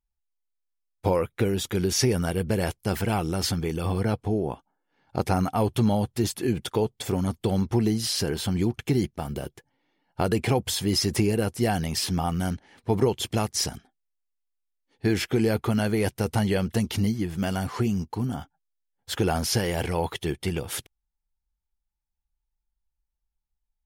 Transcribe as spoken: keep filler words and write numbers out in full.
Parker skulle senare berätta för alla som ville höra på att han automatiskt utgått från att de poliser som gjort gripandet hade kroppsvisiterat gärningsmannen på brottsplatsen. Hur skulle jag kunna veta att han gömt en kniv mellan skinkorna? Skulle han säga rakt ut i luft.